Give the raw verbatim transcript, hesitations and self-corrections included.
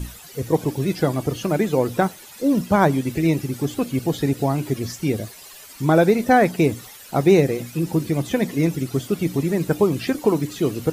è proprio così, cioè una persona risolta, un paio di clienti di questo tipo se li può anche gestire. Ma la verità è che avere in continuazione clienti di questo tipo diventa poi un circolo vizioso,